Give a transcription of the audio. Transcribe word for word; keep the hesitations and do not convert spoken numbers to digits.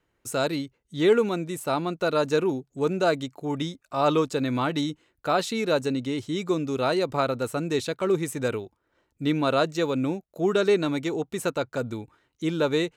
ಸಾರಿ ಏಳು ಮಂದಿ ಸಾಮಂತರಾಜರೂ ಒಂದಾಗಿ ಕೂಡಿ ಆಲೋಚನೆ ಮಾಡಿ ಕಾಶೀರಾಜನಿಗೆ ಹೀಗೊಂದು ರಾಯಭಾರದ ಸಂದೇಶ ಕಳುಹಿಸಿದರು, ನಿಮ್ಮ ರಾಜ್ಯವನ್ನು ಕೂಡಲೇ ನಮಗೆ ಒಪ್ಪಿಸತಕ್ಕದ್ದು, ಇಲ್ಲವೆ